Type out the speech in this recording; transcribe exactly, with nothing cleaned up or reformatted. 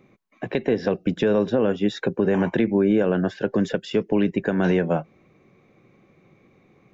Aquest és el pitjor dels elogis que podem atribuir a la nostra concepció política medieval.